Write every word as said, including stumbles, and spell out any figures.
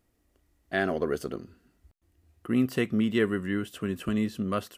and all the rest of them. Greentech Media Reviews twenty twenty's Most